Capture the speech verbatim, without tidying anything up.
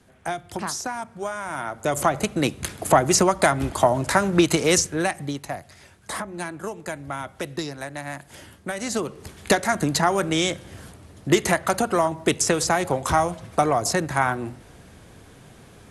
ผมทราบว่าแต่ฝ่ายเทคนิคฝ่ายวิศวกรรมของทั้ง บี ที เอส และ ดี แท็ก ทำงานร่วมกันมาเป็นเดือนแล้วนะฮะในที่สุดกระทั่งถึงเช้าวันนี้ ดี แท็ก เขาทดลองปิดเซลล์ไซต์ของเขาตลอดเส้นทาง